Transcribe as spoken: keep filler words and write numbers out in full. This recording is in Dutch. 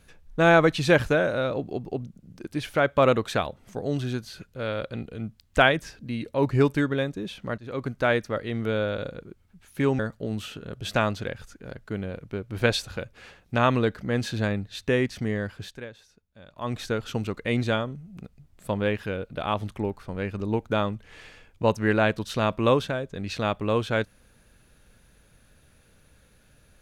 Nou ja, wat je zegt, hè, uh, op, op, op, het is vrij paradoxaal. Voor ons is het uh, een, een tijd die ook heel turbulent is, maar het is ook een tijd waarin we veel meer ons uh, bestaansrecht uh, kunnen be- bevestigen. Namelijk, mensen zijn steeds meer gestrest, uh, angstig, soms ook eenzaam, vanwege de avondklok, vanwege de lockdown, wat weer leidt tot slapeloosheid. En die slapeloosheid